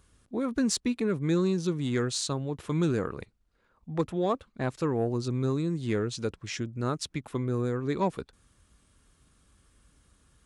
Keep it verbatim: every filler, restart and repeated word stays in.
We have been speaking of millions of years somewhat familiarly. But what, after all, is a million years that we should not speak familiarly of it?